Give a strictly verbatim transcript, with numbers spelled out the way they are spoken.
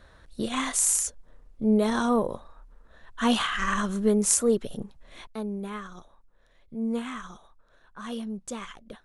Yes. No. I have been sleeping, and now, now I am dead.